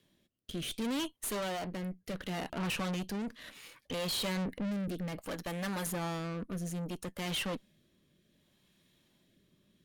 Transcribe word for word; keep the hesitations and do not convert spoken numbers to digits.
kis tini, szóval ebben tökre hasonlítunk, és mindig megvolt bennem az a, az, az indítatás, hogy